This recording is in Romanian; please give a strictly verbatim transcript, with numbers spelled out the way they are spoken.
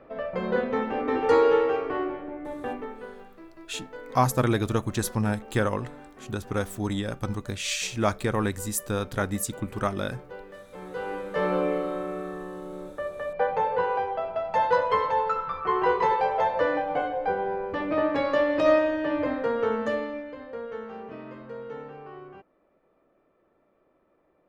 Și asta are legătură cu ce spune Carroll și despre furie, pentru că și la Carroll există tradiții culturale.